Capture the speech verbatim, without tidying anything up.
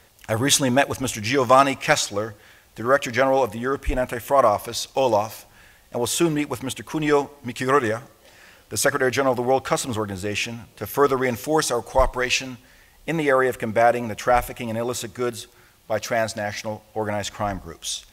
I recently met with Mister Giovanni Kessler, the Director General of the European Anti-Fraud Office, OLAF, and will soon meet with Mister Cuneo Michiruria, the Secretary General of the World Customs Organization, to further reinforce our cooperation in the area of combating the trafficking in illicit goods by transnational organized crime groups.